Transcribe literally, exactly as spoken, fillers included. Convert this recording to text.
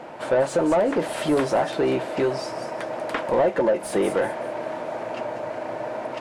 Fluorescent light, it feels, actually feels like a lightsaber.